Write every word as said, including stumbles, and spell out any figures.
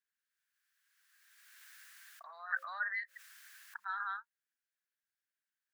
और और जैसे हाँ, हाँ।